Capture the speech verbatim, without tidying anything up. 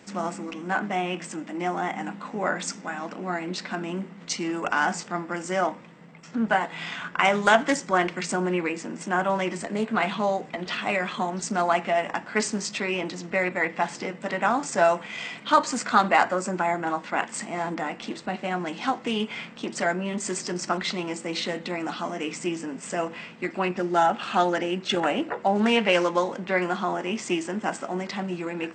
as well as a little nutmeg, some vanilla, and of course wild orange coming to us from Brazil. But I love this blend for so many reasons. Not only does it make my whole entire home smell like a, a Christmas tree and just very, very festive, but it also helps us combat those environmental threats and uh, keeps my family healthy, keeps our immune systems functioning as they should during the holiday season. So you're going to love Holiday Joy, only available during the holiday season. That's the only time of year we make